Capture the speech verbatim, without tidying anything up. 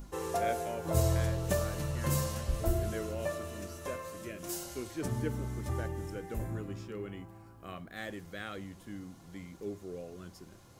that also had body camera, and they were also from the steps again. So it's just different perspectives that don't really show any um, added value to the overall incident.